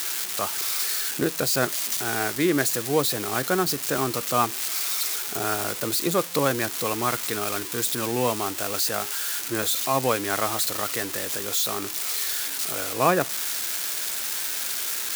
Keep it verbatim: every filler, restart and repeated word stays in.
Nyt tässä ää, viimeisten vuosien aikana sitten on tota, ää, tämmöiset isot toimijat tuolla markkinoilla niin pystynyt luomaan tällaisia myös avoimia rahastorakenteita, jossa on ää, laaja